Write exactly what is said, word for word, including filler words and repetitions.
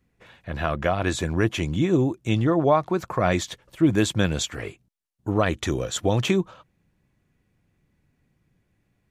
and how God is enriching you in your walk with Christ through this ministry. Write to us, won't you?